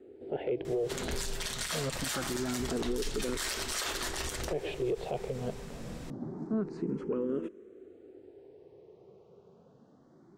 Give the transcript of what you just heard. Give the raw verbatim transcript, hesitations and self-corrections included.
I hate wolves. Actually attacking it. That seems well enough.